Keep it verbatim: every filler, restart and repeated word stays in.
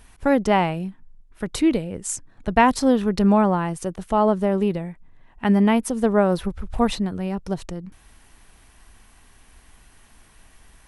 For a day, for two days, the bachelors were demoralized at the fall of their leader, and the Knights of the Rose were proportionately uplifted.